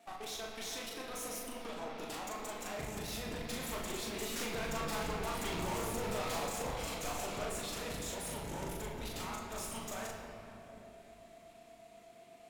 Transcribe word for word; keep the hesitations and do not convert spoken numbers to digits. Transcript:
Ich hab Geschichte, das hast du behauptet, aber kommt eigentlich hier mit dir verglichen. Ich krieg deiner Meinung nach wie Golf oder Auto. Davon weiß ich nicht, schaust du Golf wirklich an, dass du dein